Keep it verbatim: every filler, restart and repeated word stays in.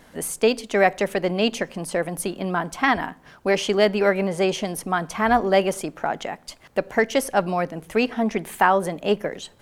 the state director for the Nature Conservancy in Montana, where she led the organization's Montana Legacy Project, the purchase of more than three hundred thousand acres